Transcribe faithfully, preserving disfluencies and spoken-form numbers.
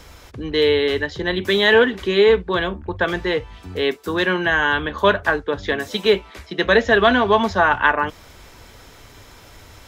de Nacional y Peñarol, que bueno, justamente eh, tuvieron una mejor actuación. Así que, si te parece, Albano, vamos a arrancar.